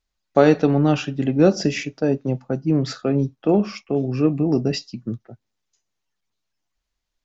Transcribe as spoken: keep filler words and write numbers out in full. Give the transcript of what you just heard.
Поэтому наша делегация считает необходимым сохранить то, что уже было достигнуто.